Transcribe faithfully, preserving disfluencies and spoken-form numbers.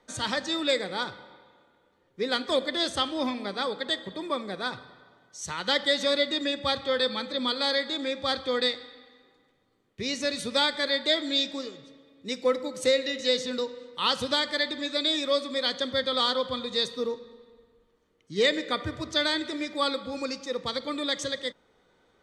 సహజీవులే కదా, వీళ్ళంతా ఒకటే సమూహం కదా, ఒకటే కుటుంబం కదా. సాదా కేశవరెడ్డి మీ పార్టీోడే, మంత్రి మల్లారెడ్డి మీ పార్టీోడే, పీసరి సుధాకర్ రెడ్డి మీకు నీ కొడుకుకు సేల్ డీడ్ చేసిండు. ఆ సుధాకర్ రెడ్డి మీదనే ఈరోజు మీరు అచ్చంపేటలో ఆరోపణలు చేస్తున్నారు. ఏమి కప్పిపుచ్చడానికి మీకు వాళ్ళు భూములు ఇచ్చారు? పదకొండు లక్షలకి